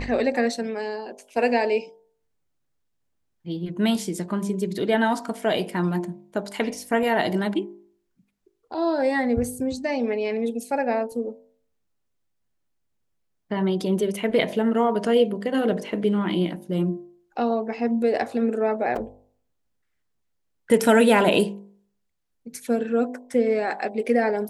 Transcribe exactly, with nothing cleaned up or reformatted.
هقولك علشان ما تتفرج عليه. طيب ماشي، اذا كنت انتي بتقولي انا واثقة في رأيك عامة. طب بتحبي تتفرجي على اجنبي؟ اه يعني بس مش دايما، يعني مش بتفرج على طول. فاهمك. انتي بتحبي افلام رعب طيب وكده، ولا بتحبي نوع ايه افلام؟ اه بحب الافلام الرعب اوي. تتفرجي على ايه؟ اتفرجت قبل كده على